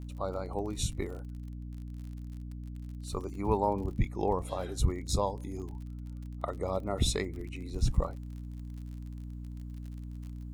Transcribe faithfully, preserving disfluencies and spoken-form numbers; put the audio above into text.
by thy Holy Spirit, so that you alone would be glorified as we exalt you, our God and our Savior, Jesus Christ.